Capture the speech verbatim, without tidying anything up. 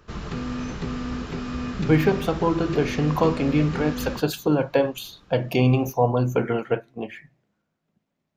Bishop supported the Shinnecock Indian Tribe's successful attempts at gaining formal federal recognition.